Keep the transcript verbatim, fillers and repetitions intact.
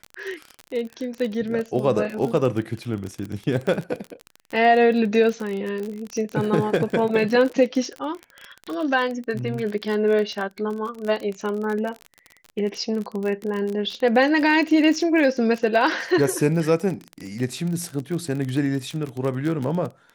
Yani kimse girmesin O kadar odaya. o kadar da kötülemeseydin ya. Eğer öyle diyorsan yani. Hiç insanla muhatap olmayacağın tek iş o. Ama bence dediğim gibi kendi böyle şartlama ve insanlarla iletişimini kuvvetlendir. Ya benle gayet iyi iletişim kuruyorsun mesela. Ya seninle zaten iletişimde sıkıntı yok. Seninle güzel iletişimler kurabiliyorum ama